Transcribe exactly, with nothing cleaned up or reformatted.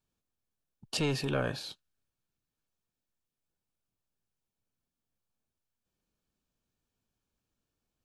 Sí, sí lo es.